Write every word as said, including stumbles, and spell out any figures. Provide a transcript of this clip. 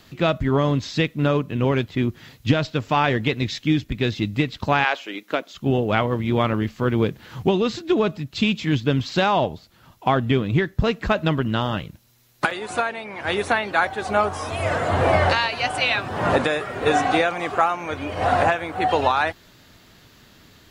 make up your own sick note in order to justify or get an excuse because you ditched class or you cut school, however you want to refer to it. Well, listen to what the teachers themselves are doing. Here, play cut number nine. Are you signing? Are you signing doctor's notes? Uh, yes, I am. Uh, do, is, do you have any problem with having people lie?